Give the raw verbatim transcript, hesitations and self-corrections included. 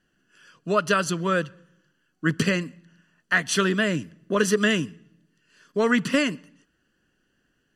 What does the word repent actually mean? What does it mean? Well, repent